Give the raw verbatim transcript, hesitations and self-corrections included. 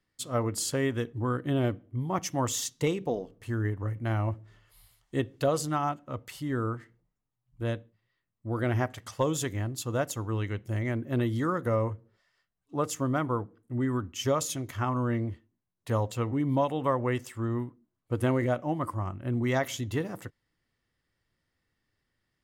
I would say that we're in a much more stable period right now. It does not appear that we're going to have to close again, so that's a really good thing. And, and a year ago, let's remember, we were just encountering Delta. We muddled our way through, but then we got Omicron, and we actually did have to